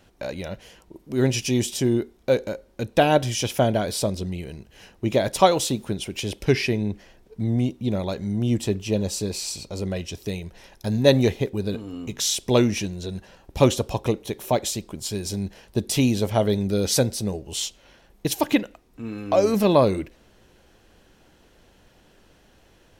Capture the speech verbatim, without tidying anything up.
Uh, you know, we're introduced to a, a, a dad who's just found out his son's a mutant. We get a title sequence which is pushing, mu- you know, like mutagenesis as a major theme, and then you're hit with mm. explosions and post-apocalyptic fight sequences and the tease of having the Sentinels. It's fucking mm. overload.